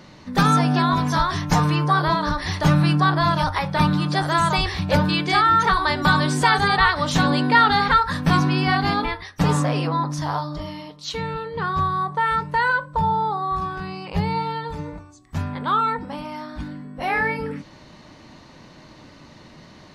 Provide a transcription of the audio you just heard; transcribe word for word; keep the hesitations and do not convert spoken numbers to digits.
Say you won't tell everyone I know, everyone I know. I thank you just the same. If you didn't tell, my mother says that I will surely go to hell. Please be a good man, please say you won't tell. Did you know that that boy is an armed man? Very